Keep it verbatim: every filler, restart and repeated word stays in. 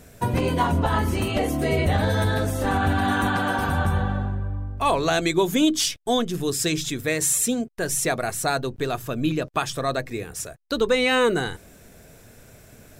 Vida, paz e esperança. Olá, amigo ouvinte. Onde você estiver, sinta-se abraçado pela família Pastoral da Criança. Tudo bem, Ana?